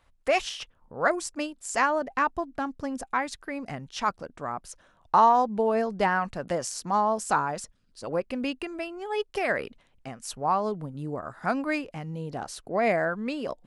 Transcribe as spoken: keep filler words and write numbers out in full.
fish, roast meat, salad, apple dumplings, ice cream, and chocolate drops, all boiled down to this small size so it can be conveniently carried and swallowed when you are hungry and need a square meal.